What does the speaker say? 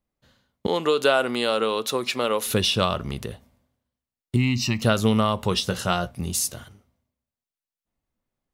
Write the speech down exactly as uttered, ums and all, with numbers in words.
اون رو در میاره و تکمه رو فشار میده. هیچ یک از اونا پشت خط نیستن.